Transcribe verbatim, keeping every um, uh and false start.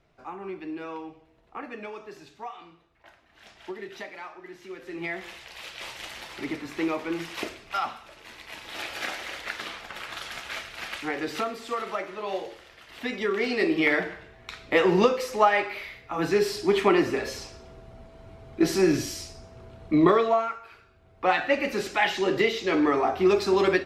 I don't even know, I don't even know what this is from. We're gonna check it out. We're gonna see what's in here. Let me get this thing open. Ah. All right, there's some sort of like little figurine in here. It looks like, oh, is this, which one is this? This is Murloc, but I think it's a special edition of Murloc. He looks a little bit